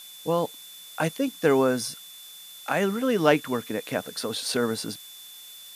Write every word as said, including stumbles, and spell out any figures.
Well, I think there was I really liked working at Catholic Social Services